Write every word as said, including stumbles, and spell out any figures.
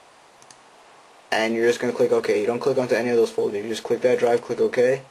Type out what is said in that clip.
and you're just going to click OK. You don't click onto any of those folders. You just click that drive, click OK,